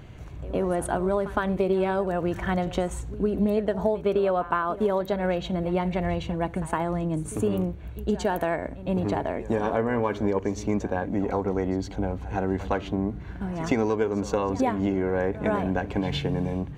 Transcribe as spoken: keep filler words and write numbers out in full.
It was a really fun video where we kind of just, we made the whole video about the old generation and the young generation reconciling and seeing mm-hmm. each other in each mm-hmm. other. Yeah, I remember watching the opening scene to that. The elder ladies kind of had a reflection, oh, yeah. seeing a little bit of themselves yeah. in you, right? And right. then that connection, and then